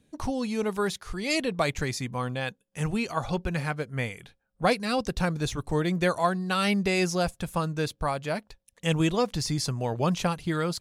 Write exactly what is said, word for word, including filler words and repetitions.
cool universe created by Tracy Barnett, and we are hoping to have it made. Right now, at the time of this recording, there are nine days left to fund this project, and we'd love to see some more one-shot heroes